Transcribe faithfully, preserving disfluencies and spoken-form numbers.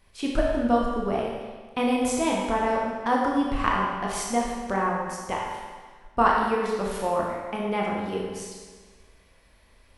She put them both away, and instead brought out an ugly pattern of Snuff Brown's Death, bought years before and never used.